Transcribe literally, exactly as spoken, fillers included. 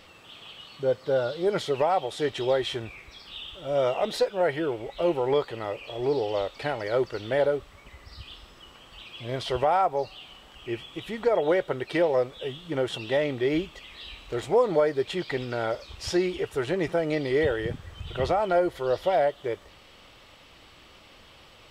But uh, in a survival situation, uh, I'm sitting right here overlooking a, a little uh, kind of open meadow. And in survival, if, if you've got a weapon to kill a, a, you know, some game to eat, there's one way that you can uh, see if there's anything in the area, because I know for a fact that